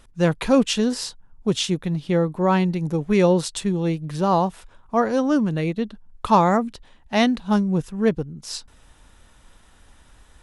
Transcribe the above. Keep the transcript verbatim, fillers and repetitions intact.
Their coaches, which you can hear grinding the wheels two leagues off, are illuminated, carved, and hung with ribbons.